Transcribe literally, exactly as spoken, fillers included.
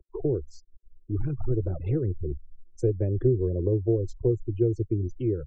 "Of course, you have heard about Harrington," said Vancouver in a low voice close to Josephine's ear.